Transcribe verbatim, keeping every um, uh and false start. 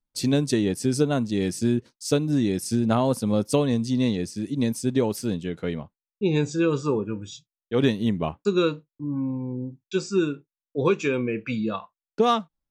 情人节也吃，圣诞节也吃，生日也吃，然后什么周年纪念也吃，一年吃六次，你觉得可以吗？一年吃六次我就不行，有点硬吧？这个嗯，就是我会觉得没必要。对啊，